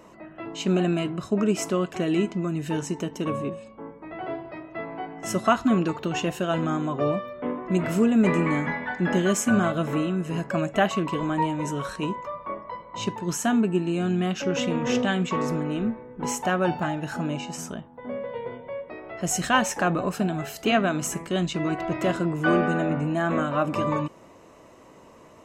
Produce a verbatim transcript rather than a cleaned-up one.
שמלמד בחוג להיסטוריה כללית באוניברסיטת תל אביב. שוחחנו עם דוקטור שפר על מאמרו מגבול למדינה, אינטרסים מערביים והקמתה של גרמניה המזרחית, שפורסם בגיליון מאה שלושים ושתיים של זמנים בסתיו אלפיים וחמש עשרה. השיחה עסקה באופן המפתיע והמסקרן שבו התפתח הגבול בין המדינה המערב גרמנית